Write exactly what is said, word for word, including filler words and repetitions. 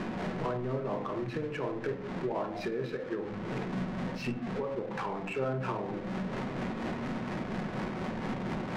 患有流感症狀的患者食用節骨綠糖漿後